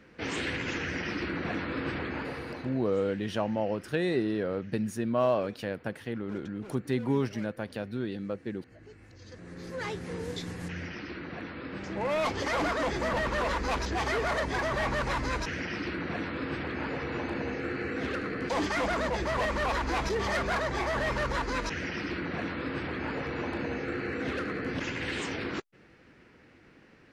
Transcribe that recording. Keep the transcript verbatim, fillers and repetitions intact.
Ou euh, légèrement en retrait, et euh, Benzema euh, qui a attaqué le, le, le côté gauche d'une attaque à deux et Mbappé le...